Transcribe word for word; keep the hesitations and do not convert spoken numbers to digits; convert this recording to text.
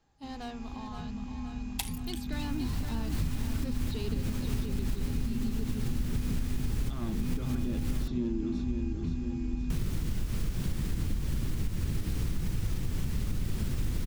And I'm on Instagram at Chris Jaded. Um, don't forget to